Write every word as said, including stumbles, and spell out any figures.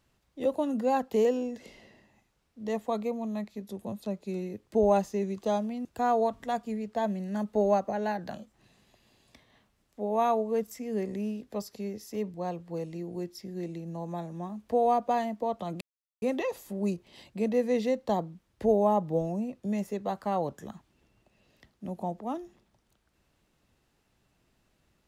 Yo kon gratel. Des fois gen moun nan ki tou kon sa ki poa c'est vitamine, carotte là qui vitamine nan poa pas là-dedans. Poa ou retire li parce que c'est boile boile ou retire li normalement. Poa pas important. Gen des fruits, gen des végétables, poa bon oui, mais c'est pas carotte là. Nous comprenons?